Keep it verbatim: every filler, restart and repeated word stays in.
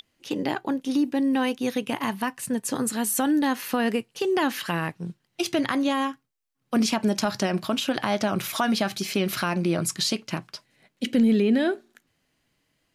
Kinder und liebe neugierige Erwachsene zu unserer Sonderfolge Kinderfragen. Ich bin Anja und ich habe eine Tochter im Grundschulalter und freue mich auf die vielen Fragen, die ihr uns geschickt habt. Ich bin Helene